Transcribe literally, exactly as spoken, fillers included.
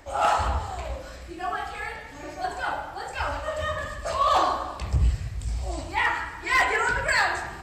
You know what, Karen? Let's go. Let's go.